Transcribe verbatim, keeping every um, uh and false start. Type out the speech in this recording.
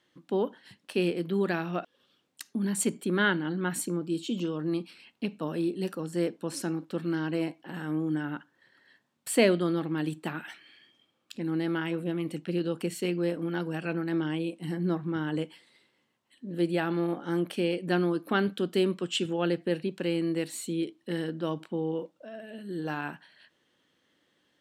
che dura una settimana, al massimo dieci giorni, e poi le cose possano tornare a una pseudo-normalità, che non è mai, ovviamente il periodo che segue una guerra non è mai eh, normale. Vediamo anche da noi quanto tempo ci vuole per riprendersi eh, dopo eh, la